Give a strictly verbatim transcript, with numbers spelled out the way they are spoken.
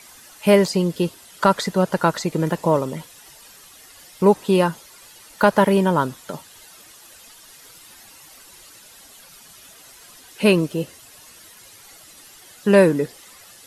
Helsinki, kaksituhattakaksikymmentäkolme. Lukija Katariina Lantto. Henki. Löyly.